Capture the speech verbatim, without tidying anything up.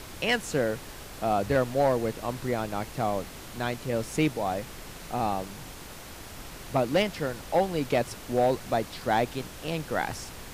answer, uh, there are more with Umbreon, Noctowl, Ninetales, Sableye. Um, but Lantern only gets walled by Dragon and Grass.